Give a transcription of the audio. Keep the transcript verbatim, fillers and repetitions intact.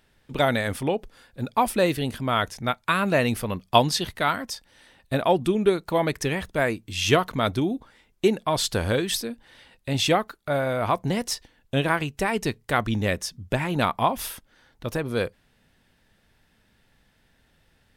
Bruine envelop, een aflevering gemaakt naar aanleiding van een ansichtkaart. En aldoende kwam ik terecht bij Jacques Madou in Aste-Heusden. En Jacques uh, had net een rariteitenkabinet bijna af. Dat hebben we